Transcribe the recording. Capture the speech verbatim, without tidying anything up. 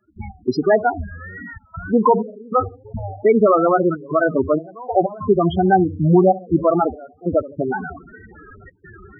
bicicleta i un cop penja les debades d'una barra pel coordinador o va a la fica amb sandall muda i per marcar un cap de setmana.